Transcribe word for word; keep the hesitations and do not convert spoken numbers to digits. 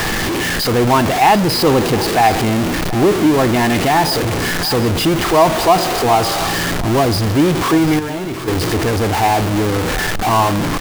So they wanted to add the silicates back in with the organic acid. So the G twelve plus plus was the premier antifreeze because it had your um,